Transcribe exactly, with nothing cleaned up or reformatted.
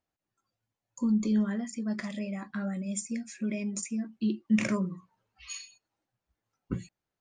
Continuà la seva carrera a Venècia, Florència i Roma.